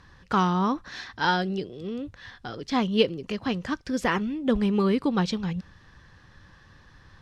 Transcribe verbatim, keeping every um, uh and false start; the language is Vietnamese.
có uh, những uh, trải nghiệm những cái khoảnh khắc thư giãn đầu ngày mới cùng Bảo Trâm Ngọc.